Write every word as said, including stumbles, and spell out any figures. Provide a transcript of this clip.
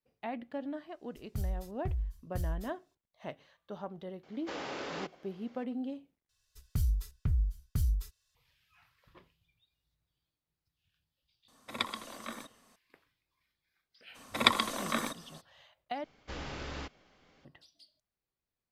Add करना है और एक नया वर्ड बनाना है। तो हम डायरेक्टली बुक पे ही पढ़ेंगे।